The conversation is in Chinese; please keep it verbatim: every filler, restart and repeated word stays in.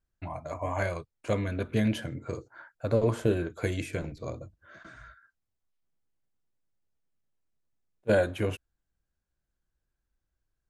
码的话，还有专门的编程课，它都是可以选择的。对，就是